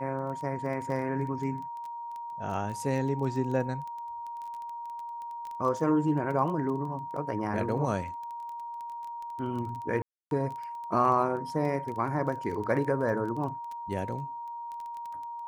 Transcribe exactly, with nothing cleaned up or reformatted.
xe xe xe limousine. Ờ, xe limousine lên anh. Ờ, xe limousine là nó đón mình luôn đúng không? Đón tại nhà Dạ luôn đúng đúng không? rồi. Ừ, vậy ok. Ờ, xe thì khoảng hai ba triệu cả đi cả về rồi đúng không? Dạ đúng.